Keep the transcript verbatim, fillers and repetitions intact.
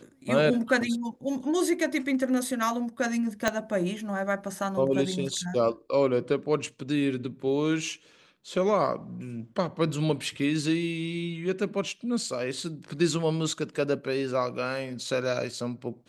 E Ah, é, um bocadinho, um- música tipo internacional, um bocadinho de cada país, não é? Vai passando um olha, bocadinho de cada. essencial. Olha, até podes pedir depois, sei lá, pá, pedes uma pesquisa e até podes, não sei, se pedires uma música de cada país a alguém, sei lá, isso é um pouco